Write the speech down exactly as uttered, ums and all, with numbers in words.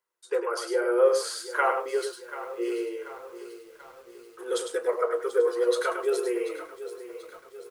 demasiados cambios, eh, los departamentos demasiados cambios de